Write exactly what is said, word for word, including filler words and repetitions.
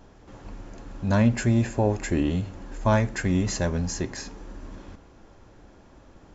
nine three four three five three seven six